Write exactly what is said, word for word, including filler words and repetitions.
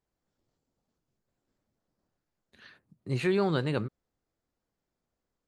你是用的那个